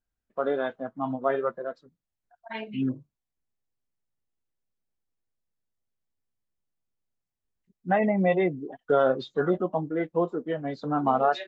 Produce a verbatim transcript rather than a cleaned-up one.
पड़े रहते हैं अपना मोबाइल वगैरह से। हम्म। नहीं नहीं, मेरी स्टडी तो कंप्लीट हो चुकी है, मैं इस समय महाराष्ट्र